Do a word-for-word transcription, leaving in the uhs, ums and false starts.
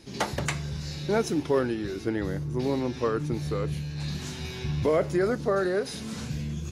And that's important to use anyway, the aluminum parts and such. But the other part is